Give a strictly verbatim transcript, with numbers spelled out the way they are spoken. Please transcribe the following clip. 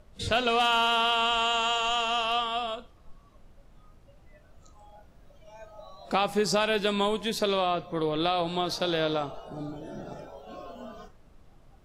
सलवात काफी सारे जमा ऊंची सलवात पढ़ो। अल्लाहुम्मा सल्ली अला